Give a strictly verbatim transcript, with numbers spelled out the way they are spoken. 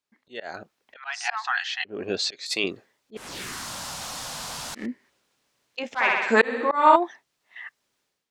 Yeah, and my dad started shaving when he was sixteen. If I could grow,